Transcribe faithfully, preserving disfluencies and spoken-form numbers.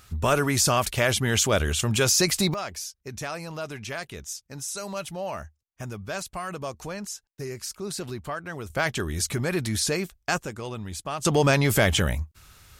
Buttery soft cashmere sweaters from just sixty bucks, Italian leather jackets, and so much more. And the best part about Quince, they exclusively partner with factories committed to safe, ethical, and responsible manufacturing.